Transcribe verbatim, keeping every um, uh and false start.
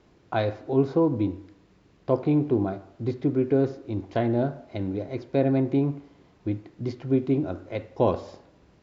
I have also been talking to my distributors in China and we are experimenting with distributing at cost